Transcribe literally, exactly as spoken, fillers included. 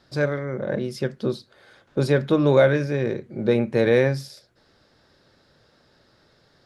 hacer ahí ciertos, pues, ciertos lugares de, de interés.